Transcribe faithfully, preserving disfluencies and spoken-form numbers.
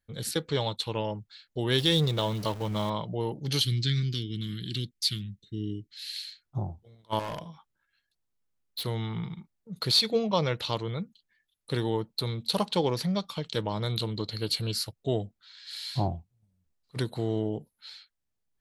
에스에프 영화처럼 뭐 외계인이 나온다거나 뭐 우주 전쟁한다거나 이렇지 않고 어, 뭔가 좀 그 시공간을 다루는 그리고 좀 철학적으로 생각할 게 많은 점도 되게 재밌었고 어, 그리고